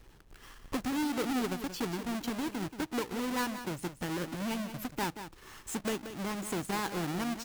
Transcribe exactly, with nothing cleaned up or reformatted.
Cục Thú y, Bộ Nông nghiệp và Phát triển nông thôn cho biết là tốc độ lây lan của dịch tả lợn nhanh và phức tạp. Dịch bệnh đang xảy ra ở năm